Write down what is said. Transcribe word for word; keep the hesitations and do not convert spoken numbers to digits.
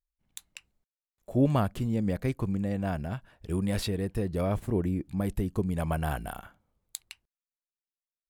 Kuma akinyie mĩaka ikũmi na ĩnana, rĩu nĩacerete nja wa bũrũri maita ikũmi na manana.